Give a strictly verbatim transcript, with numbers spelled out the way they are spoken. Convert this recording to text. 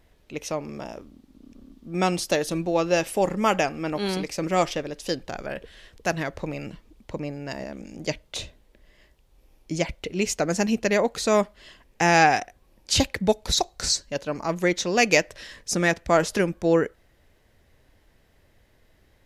liksom mönster som både formar den men också mm. liksom rör sig väldigt fint över. Den här på min, på min eh, hjärt, hjärtlista. Men sen hittade jag också eh, Checkbox Socks, heter de, av Rachel Leggett, som är ett par strumpor